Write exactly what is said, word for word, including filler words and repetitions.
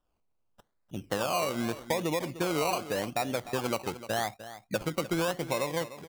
انت بقى مش فاضي برضه طول الوقت، يعني انت عندك شغلك وبتاع، بس انت بتيجي وقت فراغك